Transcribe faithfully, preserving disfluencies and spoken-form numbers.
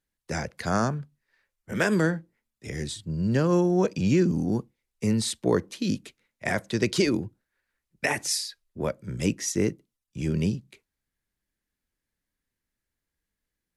dot com. Remember, there's no U in Sportique after the Q. That's what makes it unique.